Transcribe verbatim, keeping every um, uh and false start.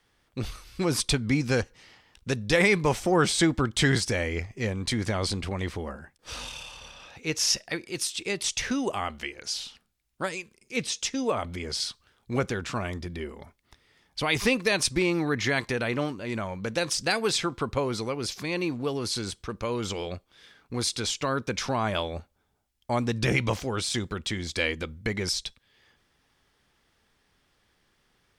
was to be the the day before Super Tuesday in two thousand twenty-four. It's it's it's too obvious, right? It's too obvious what they're trying to do. So I think that's being rejected. I don't, you know, but that's that was her proposal. That was Fannie Willis's proposal, was to start the trial on the day before Super Tuesday, the biggest